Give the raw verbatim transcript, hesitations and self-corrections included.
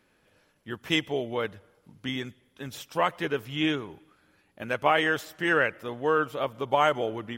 Your people would be in, instructed of you, and that by your Spirit the words of the Bible would be